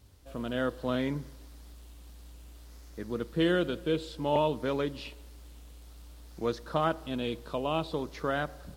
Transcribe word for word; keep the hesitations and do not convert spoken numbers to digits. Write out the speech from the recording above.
from an airplane, it would appear that this small village was caught in a colossal trap